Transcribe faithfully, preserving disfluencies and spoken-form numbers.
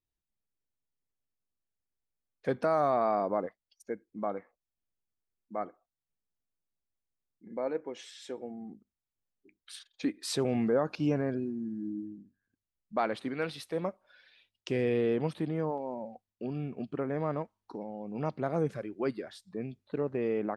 Z, vale. Z- vale, vale. Vale, pues según. Sí, según veo aquí en el. Vale, estoy viendo en el sistema que hemos tenido un, un problema, ¿no? Con una plaga de zarigüeyas dentro de la